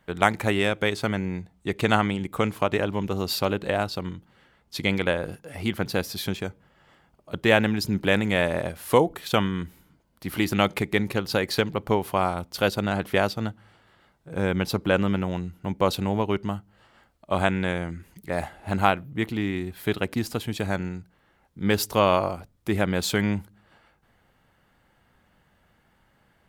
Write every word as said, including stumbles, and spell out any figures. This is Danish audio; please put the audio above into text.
lang karriere bag sig, men jeg kender ham egentlig kun fra det album, der hedder Solid Air, som til gengæld er helt fantastisk, synes jeg. Og det er nemlig sådan en blanding af folk, som de fleste nok kan genkalde sig eksempler på fra tresserne og halvfjerdserne, øh, men så blandet med nogle, nogle bossa nova-rytmer. Og han, øh, ja, han har et virkelig fedt register, synes jeg. Han mestrer det her med at synge